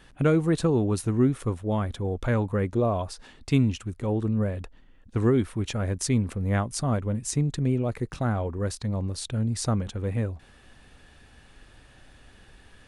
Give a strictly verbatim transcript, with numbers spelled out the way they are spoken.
and over it all was the roof of white or pale grey glass, tinged with golden red, the roof which I had seen from the outside when it seemed to me like a cloud resting on the stony summit of a hill.